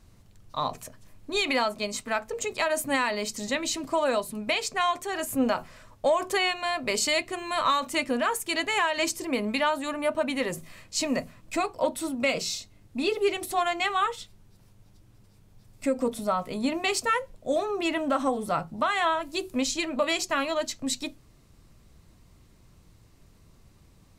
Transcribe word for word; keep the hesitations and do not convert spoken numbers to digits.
altı. Niye biraz geniş bıraktım? Çünkü arasına yerleştireceğim. İşim kolay olsun. beş ile altı arasında ortaya mı, beşe yakın mı, altıya yakın? Rastgele de yerleştirmeyelim. Biraz yorum yapabiliriz. Şimdi kök otuz beş. Bir birim sonra ne var? Kök otuz altı. E yirmi beşten on birim daha uzak. Bayağı gitmiş. yirmi beşten yola çıkmış git.